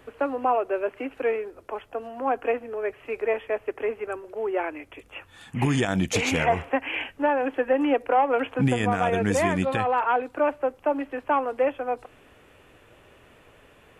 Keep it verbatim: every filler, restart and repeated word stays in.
Samo malo da vas ispravim, pošto moje prezime uvek svi greše, ja se prezivam Gujaničić. Gujaničić, evo. Nadam se da nije problem što nije, sam ovaj odreagovala, ali prosto to mi se stalno dešava.